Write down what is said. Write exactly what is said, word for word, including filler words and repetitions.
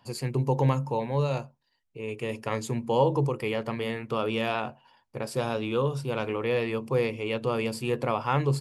se siente un poco más cómoda, eh, que descanse un poco, porque ella también todavía, gracias a Dios y a la gloria de Dios, pues ella todavía sigue trabajando.